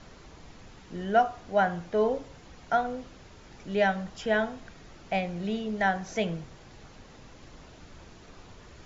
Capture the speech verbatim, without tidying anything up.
Loke Wan Tho, Ng Liang Chiang, and Li Nanxing.